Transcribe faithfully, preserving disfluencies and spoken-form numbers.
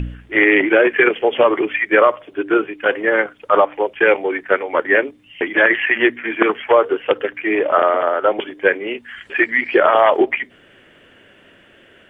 Et il a été responsable aussi des rapts de deux Italiens à la frontière mauritano-malienne. Il a essayé plusieurs fois de s'attaquer à la Mauritanie. C'est lui qui a occupé